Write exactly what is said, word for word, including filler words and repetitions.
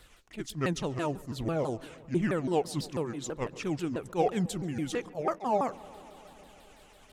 It's mental health as well. You hear lots of stories about children that have got into music or art.